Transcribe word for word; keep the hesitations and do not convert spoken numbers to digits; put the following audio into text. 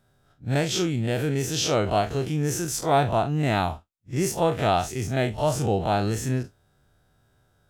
Make sure you never miss a show by clicking the subscribe button now. This podcast is made possible by listeners.